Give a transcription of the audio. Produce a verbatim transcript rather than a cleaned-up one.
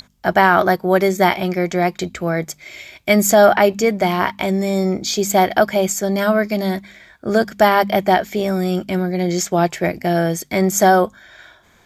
about, like, what is that anger directed towards? And so I did that, and then she said, okay, so now we're going to look back at that feeling, and we're going to just watch where it goes. And so